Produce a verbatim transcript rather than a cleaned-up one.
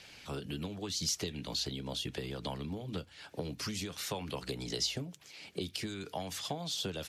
De nombreux systèmes d'enseignement supérieur dans le monde ont plusieurs formes d'organisation et que en France, la